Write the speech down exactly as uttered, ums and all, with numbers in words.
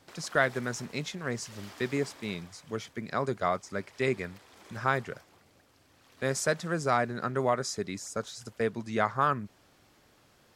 described them as an ancient race of amphibious beings worshipping elder gods like Dagon and Hydra. They are said to reside in underwater cities such as the fabled Yahan.